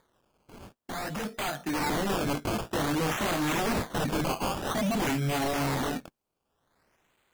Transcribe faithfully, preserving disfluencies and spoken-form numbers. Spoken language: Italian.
La maggior parte delle loro persone sono rivestite da acqua di legno nero.